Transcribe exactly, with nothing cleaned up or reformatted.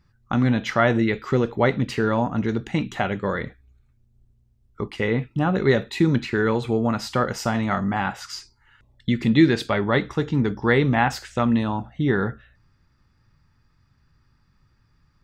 I'm going to try the acrylic white material under the paint category. Okay, now that we have two materials, we'll want to start assigning our masks. You can do this by right-clicking the gray mask thumbnail here